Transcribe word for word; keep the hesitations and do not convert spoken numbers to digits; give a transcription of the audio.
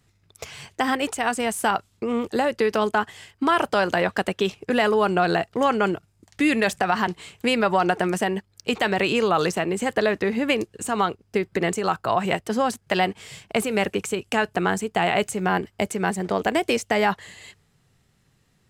Tähän itse asiassa mm, löytyy tuolta Martoilta, joka teki Yle Luonnoille luonnon pyynnöstä vähän viime vuonna tämmöisen Itämeri-illallisen, niin sieltä löytyy hyvin samantyyppinen silakkaohje, että suosittelen esimerkiksi käyttämään sitä ja etsimään, etsimään sen tuolta netistä ja